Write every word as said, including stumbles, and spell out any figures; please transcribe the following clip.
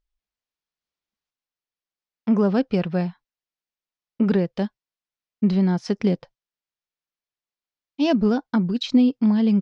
Глава первая. Грета. двенадцать лет. Я была обычной маленькой